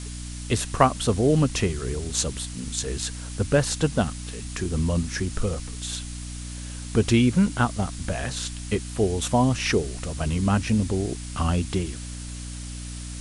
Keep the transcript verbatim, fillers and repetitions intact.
is perhaps of all material substances the best adapted to the monetary purpose, but even at that best it falls far short of an imaginable ideal.